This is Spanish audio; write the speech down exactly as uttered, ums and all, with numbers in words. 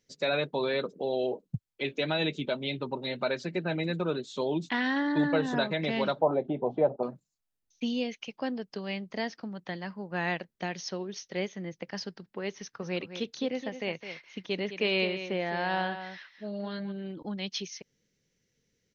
escala de poder o el tema del equipamiento, porque me parece que también dentro de Souls tu Ah, personaje ok. mejora por el equipo, ¿cierto? Sí, es que cuando tú entras como tal a jugar Dark Souls tres, en este caso tú puedes escoger qué quieres hacer. Si quieres que sea un, un hechicero